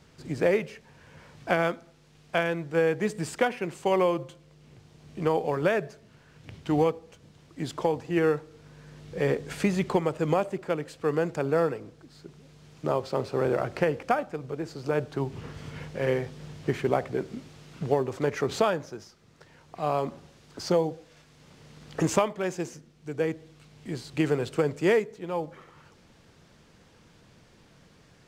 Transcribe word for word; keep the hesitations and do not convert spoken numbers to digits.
his age. Um, and uh, this discussion followed, you know, or led to what is called here uh, physico-mathematical experimental learning. Now sounds a rather archaic title, but this has led to, uh, if you like, the world of natural sciences. Um, so in some places, the date is given as twenty-eight. You know,